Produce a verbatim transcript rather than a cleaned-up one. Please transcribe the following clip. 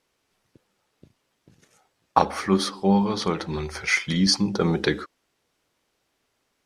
Abflussrohre sollte man verschließen, damit der